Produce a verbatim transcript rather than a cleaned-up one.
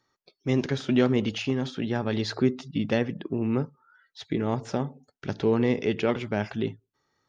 Mentre studiò medicina studiava gli scritti di David Hume, Spinoza, Platone e George Berkeley.